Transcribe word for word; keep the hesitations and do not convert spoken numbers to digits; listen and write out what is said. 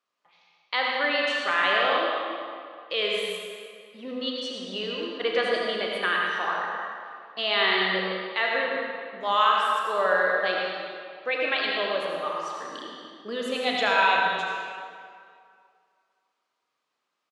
Every trial is unique to you, but it doesn't mean it's not hard. And every loss or like breaking my ankle was a loss for me. Losing a job